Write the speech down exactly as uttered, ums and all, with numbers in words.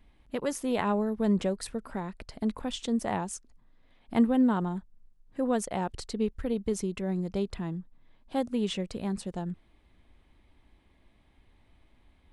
It was the hour when jokes were cracked and questions asked, and when Mamma, who was apt to be pretty busy during the daytime, had leisure to answer them.